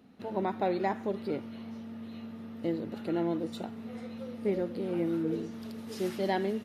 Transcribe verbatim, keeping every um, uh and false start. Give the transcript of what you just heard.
un poco más espabiladas porque eso, porque no hemos duchado, pero que sinceramente